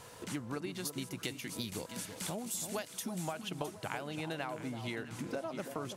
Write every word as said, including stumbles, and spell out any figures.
You really just need to get your eagle. Don't sweat too much about dialing in an Albie here. Do that on the first